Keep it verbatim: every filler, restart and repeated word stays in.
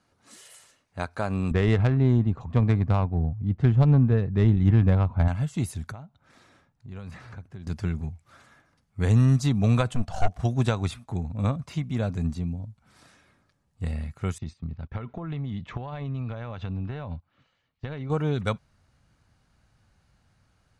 약간 내일 할 일이 걱정되기도 하고 이틀 쉬었는데 내일 일을 내가 과연 할 수 있을까? 이런 생각들도 들고 왠지 뭔가 좀 더 보고 자고 싶고 어? 티비라든지 뭐 예, 그럴 수 있습니다. 별꼴님이 조아인인가요? 하셨는데요. 제가 이거를 몇